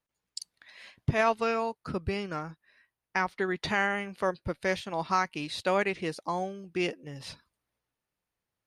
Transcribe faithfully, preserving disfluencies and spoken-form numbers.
Pavel Kubina, after retiring from professional hockey, started his own business.